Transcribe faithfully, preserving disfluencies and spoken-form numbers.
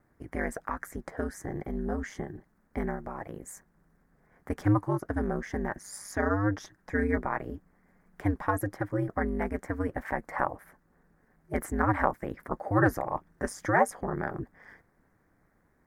there is oxytocin in motion in our bodies. The chemicals of emotion that surge through your body can positively or negatively affect health. It's not healthy for cortisol, the stress hormone,